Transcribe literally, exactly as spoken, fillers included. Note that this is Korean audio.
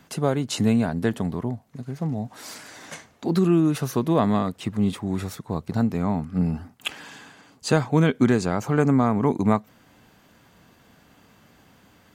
페스티벌이 진행이 안 될 정도로 그래서 뭐 또 들으셨어도 아마 기분이 좋으셨을 것 같긴 한데요. 음. 자, 오늘 의뢰자 설레는 마음으로 음악